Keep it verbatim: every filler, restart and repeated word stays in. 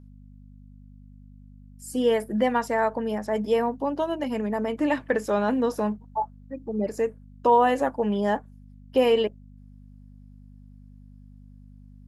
Sí, es demasiada comida. O sea, llega un punto donde genuinamente las personas no son capaces de comerse toda esa comida que le